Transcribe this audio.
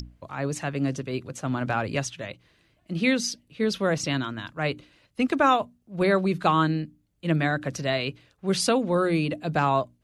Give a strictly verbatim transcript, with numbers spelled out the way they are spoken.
I was having a debate with someone about it yesterday. And here's here's where I stand on that, right? Think about where we've gone in America today. We're so worried about